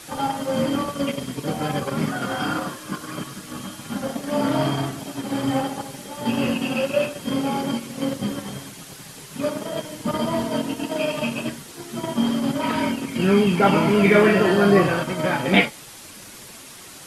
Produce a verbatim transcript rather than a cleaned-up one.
Yung dapat yung gawin ito kung ano yun.